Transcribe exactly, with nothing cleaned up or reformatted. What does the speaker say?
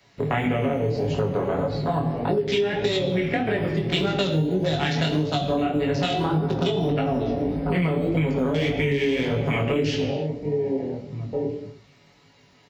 پنج دلار است، هشتاد دلار است. اما قیمت میلکم برای گفتید قیمت از حدود هشتصد نهصد دلار میرسد. من کدوم مدل است؟ این مربوط به مدل‌هایی که تمتای شما